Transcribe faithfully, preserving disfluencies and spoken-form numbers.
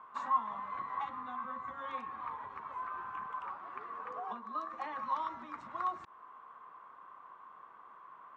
Song at number three. But look at Long Beach Wilson.